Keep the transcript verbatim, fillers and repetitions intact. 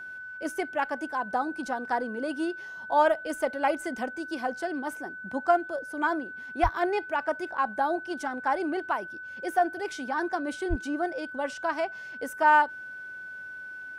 इससे प्राकृतिक आपदाओं की जानकारी मिलेगी और इस सैटेलाइट से धरती की हलचल मसलन भूकंप, सुनामी या अन्य प्राकृतिक आपदाओं की जानकारी मिल पाएगी। इस अंतरिक्ष यान का मिशन जीवन एक वर्ष का है। इसका